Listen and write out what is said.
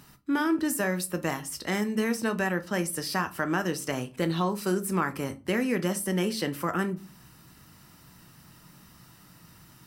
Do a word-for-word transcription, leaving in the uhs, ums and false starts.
Mom deserves the best, and there's no better place to shop for Mother's Day than Whole Foods Market. They're your destination for un...